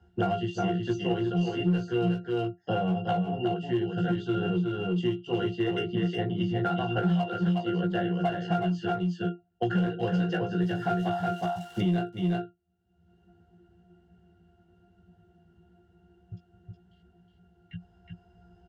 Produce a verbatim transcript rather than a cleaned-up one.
然后去写去做一首新的歌歌，呃，然后我去可能是是去做一些以前以前达到很好的成绩，我再翻唱一次一次。我可能我是这样子的讲看法看法，你呢你呢？